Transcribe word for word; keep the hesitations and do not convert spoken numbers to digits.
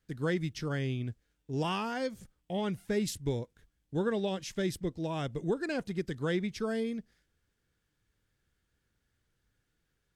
The Gravy Train live on Facebook. We're going to launch Facebook Live, but we're going to have to get The Gravy Train